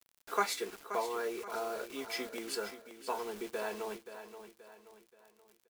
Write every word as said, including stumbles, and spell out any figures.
Question by uh, YouTube user Barnaby Bear nine.